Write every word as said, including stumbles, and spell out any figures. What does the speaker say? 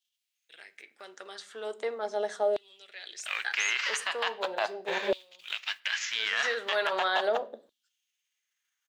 Que cuanto más flote, más alejado del mundo real está. Okay. Esto, bueno, es un poco... La fantasía. No sé si es bueno o malo.